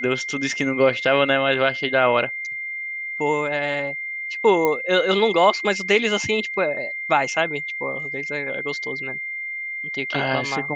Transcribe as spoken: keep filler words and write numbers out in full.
Deus, tu disse que não gostava, né? Mas eu achei da hora. Pô, é. Tipo, eu, eu não gosto, mas o deles, assim, tipo, é. Vai, sabe? Tipo, o deles é, é gostoso mesmo. Não tenho o que Ah, reclamar.